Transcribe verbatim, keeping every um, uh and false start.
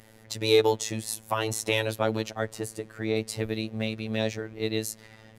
to be able to find standards by which artistic creativity may be measured. It is